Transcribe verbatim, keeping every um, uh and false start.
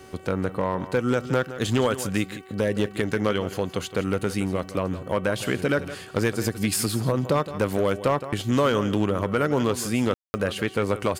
ennek a területnek, és nyolcadik, de egyébként egy nagyon fontos terület az ingatlan adásvételek. Azért ezek visszazuhantak, de voltak, és nagyon durva. Ha belegondolsz, az ingatlan adásvétel az a klassz